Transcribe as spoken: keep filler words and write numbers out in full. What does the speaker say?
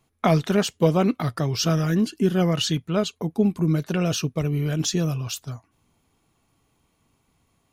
Altres poden a causar danys irreversibles o comprometre la supervivència de l'hoste.